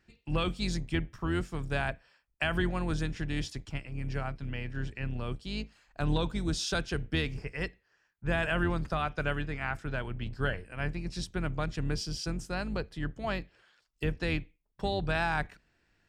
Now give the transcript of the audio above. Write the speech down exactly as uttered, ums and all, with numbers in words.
Loki's a good proof of that. Everyone was introduced to Kang and Jonathan Majors in Loki, and Loki was such a big hit that everyone thought that everything after that would be great. And I think it's just been a bunch of misses since then. But to your point, if they pull back